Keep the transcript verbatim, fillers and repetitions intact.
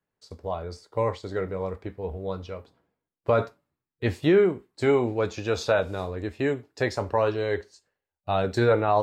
supplies. Of course, there's going to be a lot of people who want jobs. But if you do what you just said now, like if you take some projects, uh, do the analysis,